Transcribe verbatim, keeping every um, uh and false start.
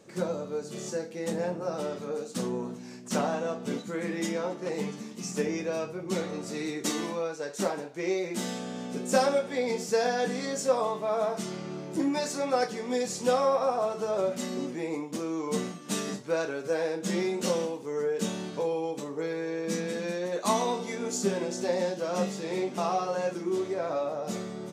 Covers for second-hand lovers, oh, tied up in pretty young things. You state of emergency, who was I trying to be? The time of being sad is over. You miss him like you miss no other. And being blue is better than being over it, over it. All you sinners stand up, sing hallelujah.